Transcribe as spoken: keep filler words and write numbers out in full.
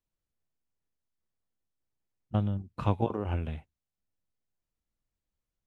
나는 각오를 할래.